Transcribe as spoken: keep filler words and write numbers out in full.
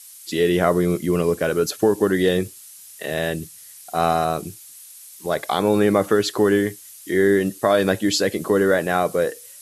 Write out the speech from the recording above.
eighty, however you, you want to look at it, but it's a four quarter game. And um, like I'm only in my first quarter. You're in, probably in like your second quarter right now, but